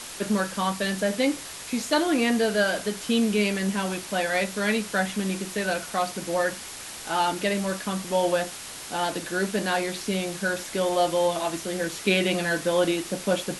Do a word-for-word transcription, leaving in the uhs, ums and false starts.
with more confidence. I think she's settling into the, the team game and how we play, right? For any freshman, you could say that across the board, um, getting more comfortable with uh, the group, and now you're seeing her skill level, obviously her skating and her ability to push the